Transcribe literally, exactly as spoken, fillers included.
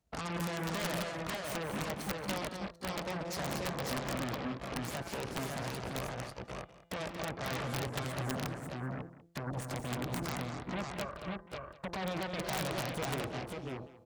もっと他に誰かがぜひ